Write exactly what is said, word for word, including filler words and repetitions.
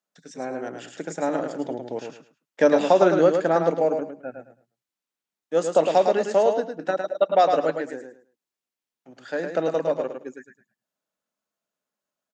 في كاس العالم يعني شفت كاس العالم ألفين وتمنتاشر كان الحضري اللي واقف كان عنده أربعة وأربعين سنه يا اسطى الحضري صادت بتاع تلات اربع ضربات جزاء متخيل ثلاث اربع ضربات جزاء